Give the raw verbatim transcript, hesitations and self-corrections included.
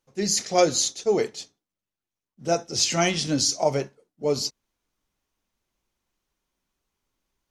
this close to it that the strangeness of it was